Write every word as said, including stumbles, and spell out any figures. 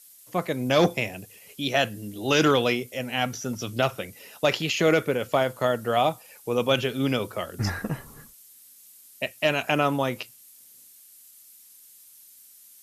fucking no hand. He had literally an absence of nothing. Like he showed up at a five card draw with a bunch of Uno cards. and and I'm like,